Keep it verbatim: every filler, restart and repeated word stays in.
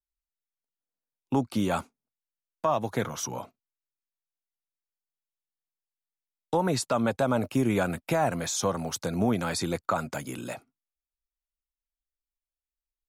Lukija Paavo Kerosuo. Omistamme tämän kirjan käärmesormusten muinaisille kantajille.